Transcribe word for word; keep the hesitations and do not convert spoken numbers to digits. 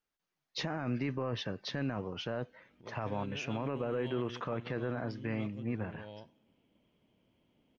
چه عمدی باشد چه نباشد توان شما را برای درست کار کردن از بین میبرد.